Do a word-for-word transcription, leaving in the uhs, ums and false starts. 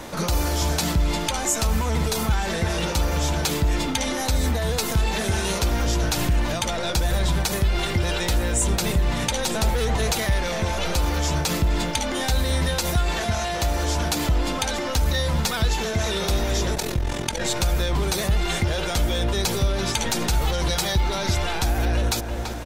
Passa muito mal, minha linda, eu também. Eu vale a pena escrever, de assumir, eu também te quero. Minha linda, eu também. Mas você, mais você. Esconde porque eu também te gosto, porque me gosta.